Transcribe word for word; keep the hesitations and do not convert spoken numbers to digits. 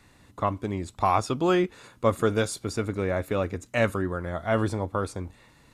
companies possibly, but for this specifically, I feel like it's everywhere now. Every single person